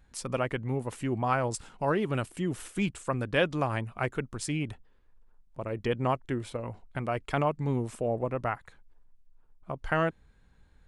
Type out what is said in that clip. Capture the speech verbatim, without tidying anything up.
so that I could move a few miles, or even a few feet from the deadline, I could proceed. But I did not do so, and I cannot move forward or back. Apparently,